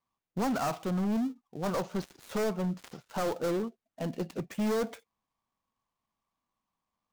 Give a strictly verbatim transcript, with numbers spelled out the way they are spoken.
One afternoon one of his servants fell ill, and it appeared